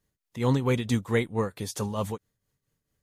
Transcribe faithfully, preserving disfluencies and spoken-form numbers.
The only way to do great work is to love what